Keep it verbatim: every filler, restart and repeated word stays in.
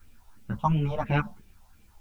ห้องนี้นะครับ